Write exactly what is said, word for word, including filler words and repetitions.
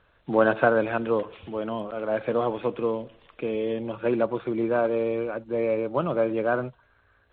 Buenas tardes, Alejandro. Bueno, agradeceros a vosotros que nos deis la posibilidad de, de bueno, de llegar